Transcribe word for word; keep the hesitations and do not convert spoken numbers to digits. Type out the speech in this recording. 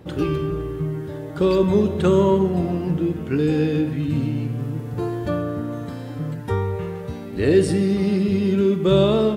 Comme autant de plaies vives, des îles bas